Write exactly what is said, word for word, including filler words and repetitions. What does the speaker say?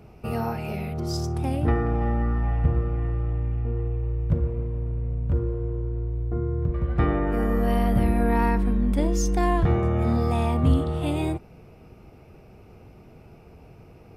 You're here to stay. You were there right from the start and let me in.